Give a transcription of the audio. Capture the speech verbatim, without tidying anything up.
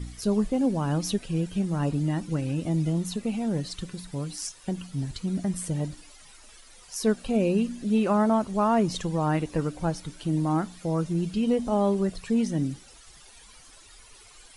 So within a while Sir Kay came riding that way, and then Sir Gaheris took his horse and met him and said, Sir Kay, ye are not wise to ride at the request of King Mark, for he dealeth all with treason.